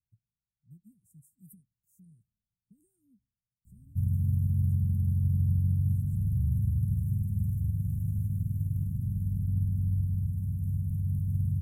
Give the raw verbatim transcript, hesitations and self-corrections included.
But yes, it's, it's a, so, here we go.